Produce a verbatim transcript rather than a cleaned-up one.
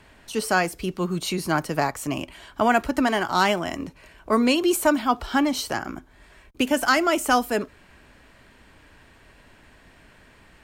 ostracize people who choose not to vaccinate. I want to put them in an island or maybe somehow punish them, because I myself am